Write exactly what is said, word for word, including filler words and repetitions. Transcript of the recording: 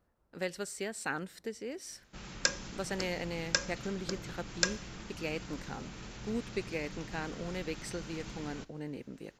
weil es was sehr Sanftes ist, was eine, eine herkömmliche Therapie begleiten kann, gut begleiten kann, ohne Wechselwirkungen, ohne Nebenwirkungen.